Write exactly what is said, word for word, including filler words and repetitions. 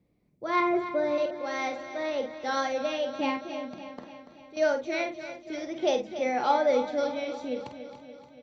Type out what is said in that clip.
Westlake, Westlake, Dollar Day Camp. Field trips to the kids, hear all the children's tunes.